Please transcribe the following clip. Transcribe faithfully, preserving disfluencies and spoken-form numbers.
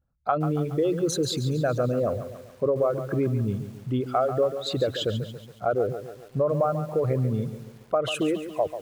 आंनि बे गोसो सिंनि नाजानायाव रबार्ट ग्रीननि दि आर्ट अफ सिडाक्शन आरो नर्मान कहेननि पारसुएट अफ